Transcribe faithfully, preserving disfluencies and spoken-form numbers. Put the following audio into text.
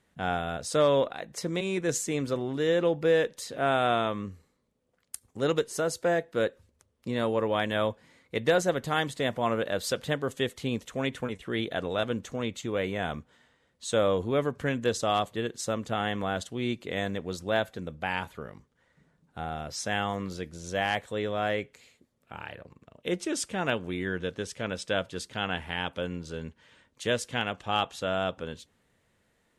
Uh, so to me, this seems a little bit, um, a little bit suspect, but you know, what do I know? It does have a timestamp on it of September fifteenth, twenty twenty-three at eleven twenty-two a.m. So whoever printed this off did it sometime last week, and it was left in the bathroom. Uh, sounds exactly like, I don't know. It's just kind of weird that this kind of stuff just kind of happens and just kind of pops up, and it's